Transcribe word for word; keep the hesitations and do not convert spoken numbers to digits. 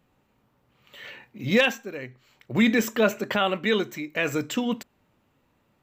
Yesterday, we discussed accountability as a tool